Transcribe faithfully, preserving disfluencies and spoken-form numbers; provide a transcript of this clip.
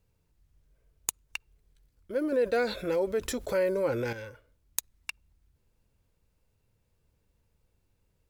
Memene da na wobetu kwan no ana?